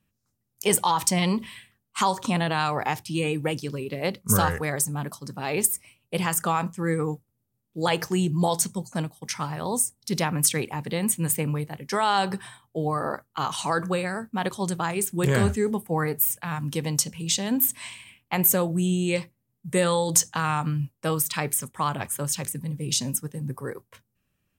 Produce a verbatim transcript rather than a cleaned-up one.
is often Health Canada or F D A regulated right. software as a medical device. It has gone through likely multiple clinical trials to demonstrate evidence in the same way that a drug or a hardware medical device would yeah. go through before it's um, given to patients. And so we build um, those types of products, those types of innovations within the group.